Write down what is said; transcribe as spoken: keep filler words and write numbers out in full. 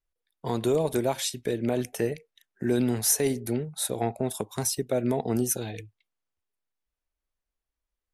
En dehors de l'archipel maltais, le nom Seydon se rencontre principalement en Israël.